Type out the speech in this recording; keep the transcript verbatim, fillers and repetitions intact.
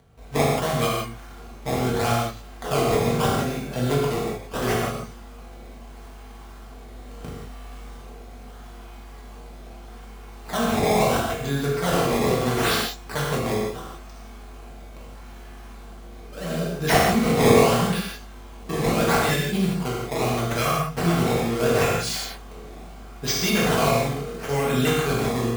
The speed of sound for a liquid